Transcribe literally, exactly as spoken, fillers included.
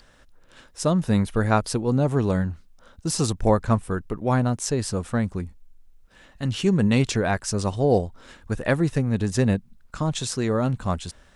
Some things perhaps it will never learn. This is a poor comfort, but why not say so frankly? And human nature acts as a whole, with everything that is in it, consciously or unconsciously.